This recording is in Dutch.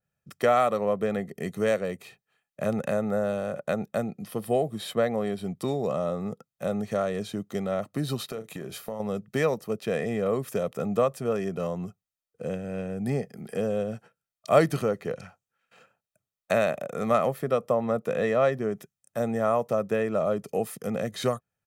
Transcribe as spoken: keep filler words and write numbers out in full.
het kader waarbinnen ik, ik werk. En, en, uh, en, en vervolgens zwengel je zo'n tool aan en ga je zoeken naar puzzelstukjes van het beeld wat je in je hoofd hebt. En dat wil je dan uh, nee, uh, uitdrukken. Uh, maar of je dat dan met de A I doet en je haalt daar delen uit of een exact